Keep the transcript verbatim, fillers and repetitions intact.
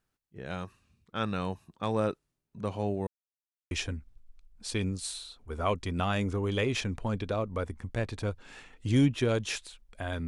Yeah, I know. I'll let the whole world. Since, without denying the relation pointed out by the competitor, you judged and